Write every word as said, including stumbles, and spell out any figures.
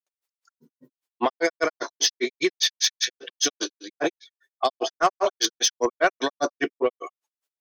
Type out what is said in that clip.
Malgrat aconseguits sense actuacions de diaris, als anàlegs es descobreix la tripulació.